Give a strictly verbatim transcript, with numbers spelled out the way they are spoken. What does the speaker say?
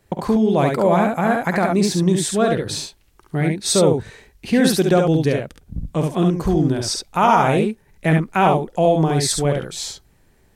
cool, like, oh, I, I got me some new sweaters, right? So here's the double dip of uncoolness. I am out all my sweaters.